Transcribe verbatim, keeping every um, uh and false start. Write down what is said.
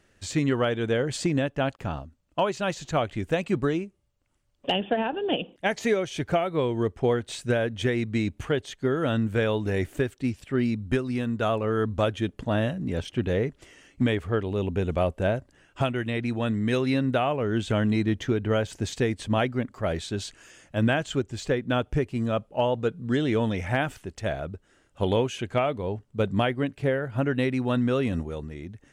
Senior writer there, C net dot com. Always nice to talk to you. Thank you, Bree. Thanks for having me. Axios Chicago reports that J B. Pritzker unveiled a fifty-three billion dollars budget plan yesterday. You may have heard a little bit about that. one hundred eighty-one million dollars are needed to address the state's migrant crisis, and that's with the state not picking up all but really only half the tab. Hello, Chicago, but migrant care, one hundred eighty-one million dollars we'll need.